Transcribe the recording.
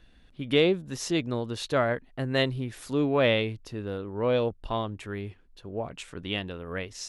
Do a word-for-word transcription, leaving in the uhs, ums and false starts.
He gave the signal to start, and then he flew away to the royal palm tree to watch for the end of the race.